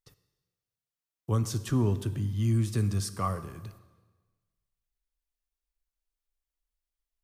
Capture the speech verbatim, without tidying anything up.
once a tool to be used and discarded.